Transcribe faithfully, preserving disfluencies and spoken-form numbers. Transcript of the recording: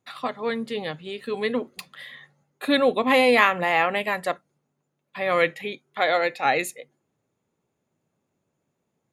ขอโทษจริง ๆ อะพี่ คือไม่ หนู คือหนูก็พยายามแล้วในการจะ priority prioritize เอ